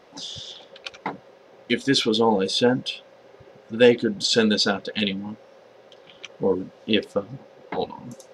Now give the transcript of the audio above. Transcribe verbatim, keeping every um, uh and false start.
if this was all I sent, they could send this out to anyone. Or if, uh, hold on.